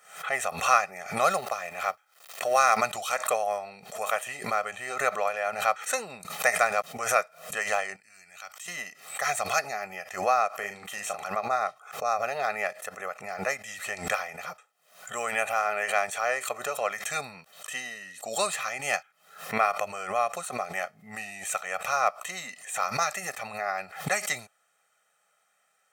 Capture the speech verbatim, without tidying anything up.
ให้สัมภาษณ์เนี่ยน้อยลงไปนะครับเพราะว่ามันถูกคัดกรองหัวกะทิมาเป็นที่เรียบร้อยแล้วนะครับซึ่งแตกต่างจากบริษัทใหญ่ๆอื่นๆนะครับที่การสัมภาษณ์งานเนี่ยถือว่าเป็นคีย์สำคัญมากๆว่าพนักงานเนี่ยจะปฏิบัติงานได้ดีเพียงใดนะครับโดยแนวทางในการใช้คอมพิวเตอร์อัลกอริทึมที่ Google ใช้เนี่ยมาประเมินว่าผู้สมัครเนี่ยมีศักยภาพที่สามารถที่จะทำงานได้จริง